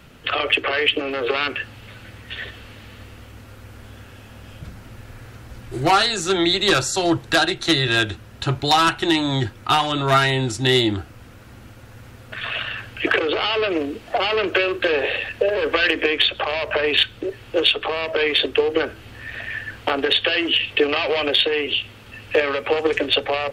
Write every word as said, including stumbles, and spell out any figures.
Occupation in his land. Why is the media so dedicated to blackening Alan Ryan's name? Because Alan Alan built a, a very big support base, a support base in Dublin, and the state do not want to see a Republican support